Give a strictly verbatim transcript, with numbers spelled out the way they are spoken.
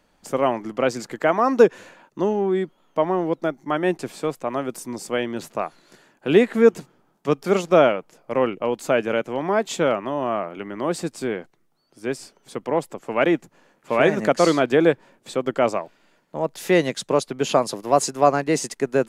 раунд для бразильской команды. Ну и, по-моему, вот на этом моменте все становится на свои места. Liquid подтверждают роль аутсайдера этого матча. Ну а Luminosity здесь все просто. Фаворит. Фаворит, Феникс, который на деле все доказал. Ну вот Феникс просто без шансов. двадцать два на десять КД